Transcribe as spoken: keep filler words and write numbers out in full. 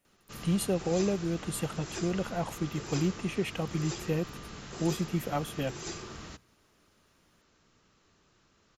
Diese Rolle würde sich natürlich auch für die politische Stabilität positiv auswirken.